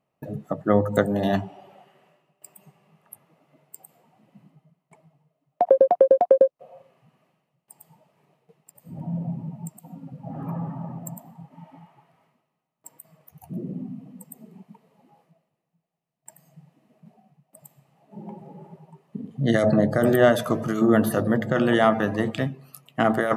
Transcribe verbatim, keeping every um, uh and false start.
Upload करनी है। ये आपने कर लिया, इसको प्रीव्यू एंड सबमिट कर ले। यहाँ पे देख लें, यहाँ पे आप